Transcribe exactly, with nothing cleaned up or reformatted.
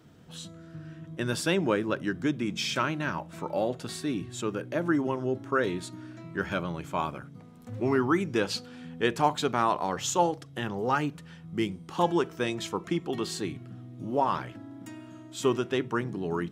In the same way, let your good deeds shine out for all to see, so that everyone will praise your heavenly Father. When we read this, it talks about our salt and light being public things for people to see. Why? So that they bring glory